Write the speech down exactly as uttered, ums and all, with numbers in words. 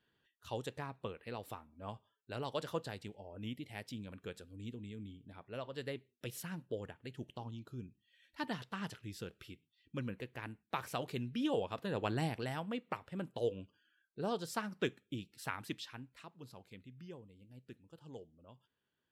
เขาจะกล้าเปิดให้เราฟังเนาะแล้วเราก็จะเข้าใจจริงอ๋อนี้ที่แท้จริงอ่ะมันเกิดจากตรงนี้ตรงนี้ตรงนี้นะครับแล้วเราก็จะได้ไปสร้างโปรดักต์ได้ถูกต้องยิ่งขึ้นถ้า data จาก research ผิดมันเหมือนกับการปักเสาเข็มเบี้ยวครับตั้งแต่วันแรกแล้วไม่ปรับให้มันตรงแล้วเราจะสร้างตึกอีกสามสิบชั้นทับบนเสาเข็มที่เบี้ยวเนี่ยยังไงตึกมันก็ถล่มเนาะ